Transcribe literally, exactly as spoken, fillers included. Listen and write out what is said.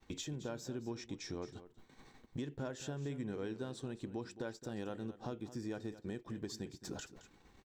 için dersleri boş geçiyordu. Bir perşembe günü öğleden sonraki boş dersten yararlanıp Hagrid'i ziyaret etmeye kulübesine gittiler.